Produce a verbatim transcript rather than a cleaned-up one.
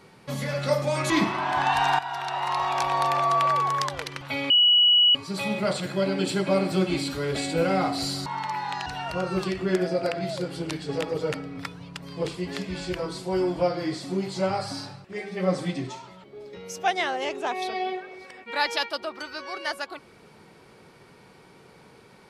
Wielkopolski! Zespół Kracze, kłaniamy się bardzo nisko jeszcze raz. Bardzo dziękujemy za tak liczne przybycie, za to, że poświęciliście nam swoją uwagę i swój czas. Pięknie was widzieć. Wspaniale, jak zawsze. Bracia, to dobry wybór na zakończenie.